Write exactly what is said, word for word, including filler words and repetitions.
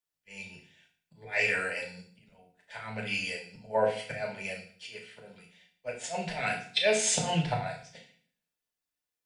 being lighter and, you know, comedy and more family and kid friendly. But sometimes, just sometimes,